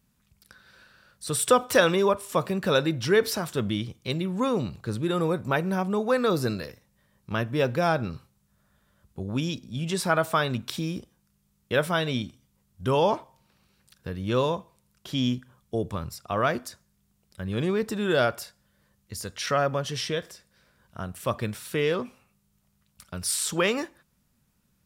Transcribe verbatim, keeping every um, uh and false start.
So stop telling me what fucking color the drapes have to be in the room, because we don't know. It mightn't have no windows in there. It might be a garden. But we, you just had to find the key. You had to find the door that your key opens, all right? And the only way to do that is to try a bunch of shit and fucking fail and swing